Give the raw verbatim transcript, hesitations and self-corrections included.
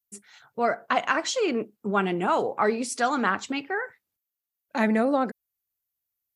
Or I actually want to know, are you still a matchmaker? I'm no longer